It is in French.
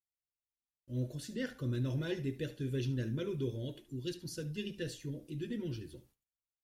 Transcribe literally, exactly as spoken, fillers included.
On considère comme anormales des pertes vaginales malodorantes ou responsables d'irritations et de démangeaisons.